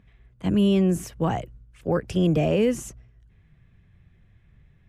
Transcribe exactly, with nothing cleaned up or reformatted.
That means, what, fourteen days?